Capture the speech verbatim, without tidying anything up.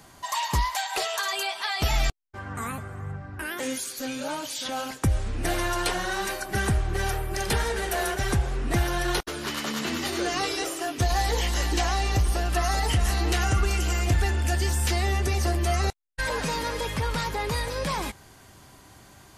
It's the love shot. Na, na, na, na, na, na, na, na. 나의 사발, 나의 사발. 날 위해 예쁜 거짓을 빚어내. 그대는 달콤하다는데.